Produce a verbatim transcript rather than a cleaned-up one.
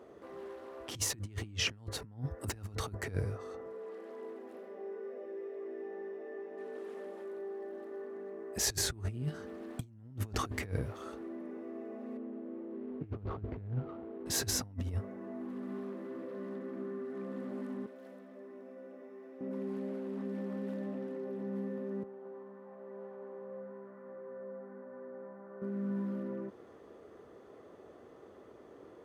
qui se dirige lentement vers votre cœur. Ce sourire inonde votre cœur et votre cœur se sent bien.